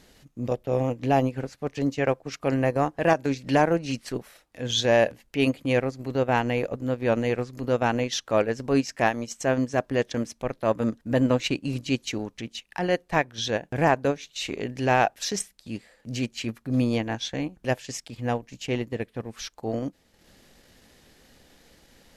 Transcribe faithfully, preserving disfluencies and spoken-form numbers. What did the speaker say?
bo to dla nich rozpoczęcie roku szkolnego, radość dla rodziców, że w pięknie rozbudowanej, odnowionej, rozbudowanej szkole z boiskami, z całym zapleczem sportowym będą się ich dzieci uczyć, ale także radość dla wszystkich dzieci w gminie naszej, dla wszystkich nauczycieli, dyrektorów szkół.